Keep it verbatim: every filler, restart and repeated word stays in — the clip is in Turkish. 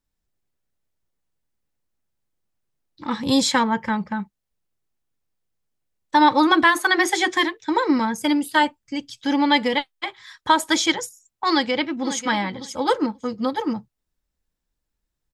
Ah inşallah kanka. Tamam o zaman ben sana mesaj atarım tamam mı? Senin müsaitlik durumuna göre paslaşırız. Ona göre bir buluşma ayarlarız. Olur mu? Uygun olur mu?